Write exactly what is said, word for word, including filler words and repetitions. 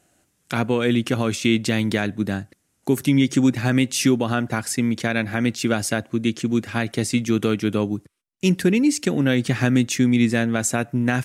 قبایلی که حاشیه جنگل بودن. گفتیم یکی بود همه چی رو با هم تقسیم میکردن، همه چی وسط بود، یکی بود هر کسی جدا جدا بود. اینطوری نیست که اونایی که همه چی رو میریزن وسط نفع